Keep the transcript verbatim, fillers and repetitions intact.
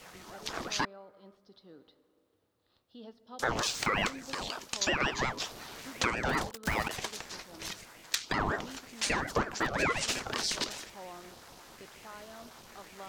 Braille Institute. He has published numerous poems, The Triumph of Love.